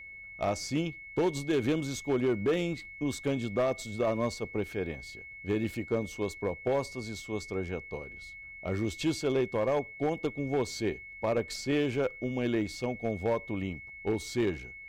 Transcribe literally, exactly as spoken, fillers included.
Assim, todos devemos escolher bem os candidatos da nossa preferência, verificando suas propostas e suas trajetórias. A Justiça Eleitoral conta com você para que seja uma eleição com voto limpo, ou seja,